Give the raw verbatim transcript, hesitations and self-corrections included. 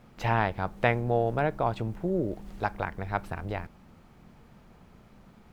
ใช่ครับแตงโมมะละกอชมพู่หลักๆนะครับสามอย่าง